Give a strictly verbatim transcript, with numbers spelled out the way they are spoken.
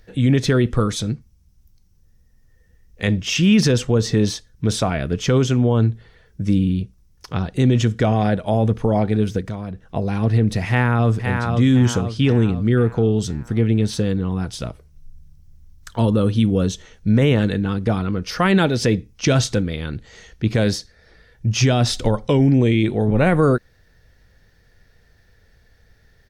unitary person, and Jesus was his Messiah, the chosen one, the uh, image of God, all the prerogatives that God allowed him to have, have and to do, have, so healing have, and miracles have, and forgiving of sin and all that stuff. Although he was man and not God. I'm going to try not to say just a man, because just or only or whatever,